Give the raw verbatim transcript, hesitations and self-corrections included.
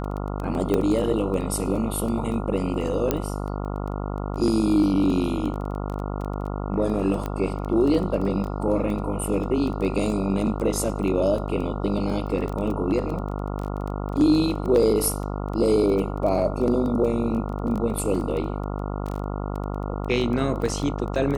La mayoría de los venezolanos somos emprendedores y bueno, los que estudian también corren con suerte y pegan en una empresa privada que no tenga nada que ver con el gobierno y pues les paga, tiene un buen, un buen sueldo ahí. Ok, no, pues sí, totalmente